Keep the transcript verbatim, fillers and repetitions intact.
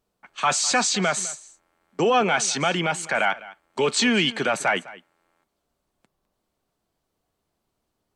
発車します。ドアが閉まりますからご注意ください。